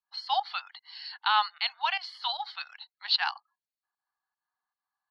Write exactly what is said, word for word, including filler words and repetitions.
Soul food. Um, and what is soul food, Michelle?